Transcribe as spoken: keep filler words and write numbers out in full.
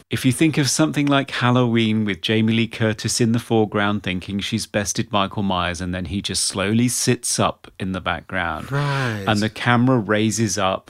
If you think of something like Halloween with Jamie Lee Curtis in the foreground thinking she's bested Michael Myers, and then he just slowly sits up in the background. Right. And the camera raises up